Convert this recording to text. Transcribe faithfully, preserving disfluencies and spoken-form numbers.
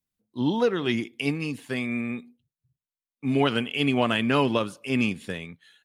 literally anything more than anyone I know loves anything.